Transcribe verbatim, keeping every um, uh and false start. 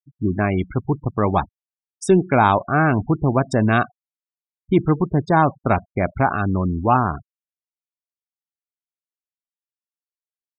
อยู่ในพระพุทธประวัติซึ่งกล่าวอ้างพุทธวจนะที่พระพุทธเจ้าตรัสแก่พระอานนท์ว่า